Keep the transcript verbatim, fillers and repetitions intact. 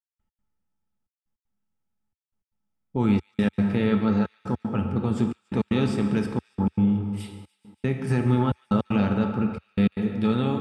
Uy, mira que pasa como por ejemplo con supositorios, siempre es como muy, tiene que ser muy matador, la verdad, porque yo no